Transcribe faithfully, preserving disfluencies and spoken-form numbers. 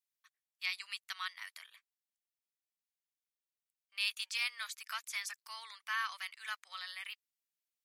jäi jumittamaan näytölle. Neiti Jen nosti katseensa koulun pääoven yläpuolelle rip...